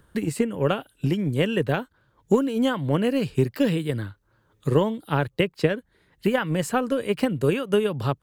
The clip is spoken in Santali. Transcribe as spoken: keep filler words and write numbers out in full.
ᱤᱥᱤᱱ ᱚᱲᱟᱜ ᱞᱤᱧ ᱧᱮᱞ ᱞᱮᱫᱟ ᱩᱱ ᱤᱧᱟᱹᱜ ᱢᱚᱱᱮᱨᱮ ᱦᱤᱨᱠᱟᱹ ᱦᱮᱡ ᱮᱱᱟ ᱾ ᱨᱚᱝ ᱟᱨ ᱴᱮᱠᱪᱟᱨ ᱨᱮᱭᱟᱜ ᱢᱮᱥᱟᱞ ᱫᱚ ᱮᱠᱷᱮᱱ ᱫᱚᱭᱚᱜ ᱫᱚᱭᱚᱜ ᱵᱷᱟᱵ ᱾